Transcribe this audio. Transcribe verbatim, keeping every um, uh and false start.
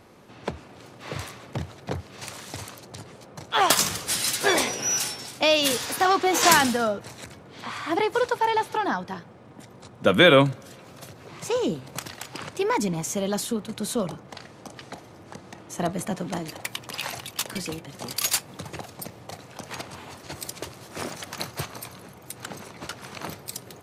Ehi, stavo pensando... Avrei voluto fare l'astronauta. Davvero? Sì. Ti immagini essere lassù tutto solo? Sarebbe stato bello. Così, per dire.